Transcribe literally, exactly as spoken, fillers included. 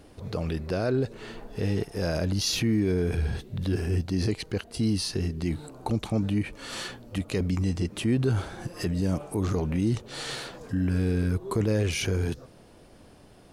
dans les dalles. Et à l'issue euh, de, des expertises et des comptes rendus du cabinet d'études, eh bien aujourd'hui, le collège